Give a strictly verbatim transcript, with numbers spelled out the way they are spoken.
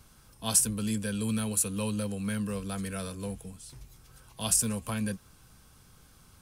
Austin believed that Luna was a low-level member of La Mirada Locos. Austin opined that